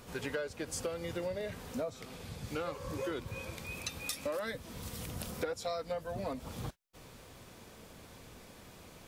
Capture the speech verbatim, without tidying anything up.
Did you guys get stung, either one of you? No, sir. No? Good. All right. That's hive number one.